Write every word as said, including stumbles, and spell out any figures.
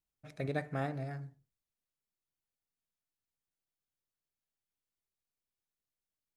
محتاجينك معانا يعني.